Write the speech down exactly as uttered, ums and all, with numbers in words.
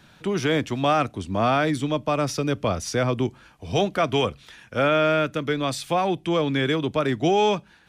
Tu, gente, o Marcos, mais uma para a Sanepar, Serra do Roncador. Uh, também no asfalto é o Nereu do Parigô.